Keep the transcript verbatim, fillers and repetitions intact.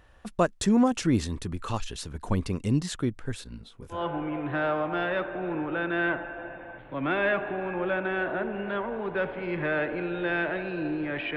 but too much reason to be cautious of acquainting indiscreet persons with her.